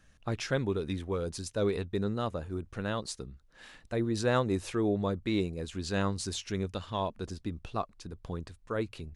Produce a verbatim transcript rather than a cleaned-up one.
I trembled at these words as though it had been another who had pronounced them. They resounded through all my being as resounds the string of the harp that has been plucked to the point of breaking.